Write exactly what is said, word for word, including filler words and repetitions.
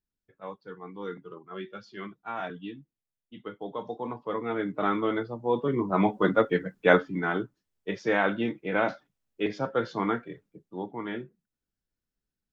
estaba observando dentro de una habitación a alguien y pues poco a poco nos fueron adentrando en esa foto y nos damos cuenta que, que al final ese alguien era esa persona que, que estuvo con él